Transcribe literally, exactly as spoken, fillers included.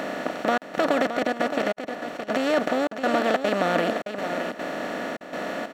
മത്തു കൊടുത്തിരുന്ന ചില ചെറിയ ഭൂകമ്പങ്ങളായി മാറി.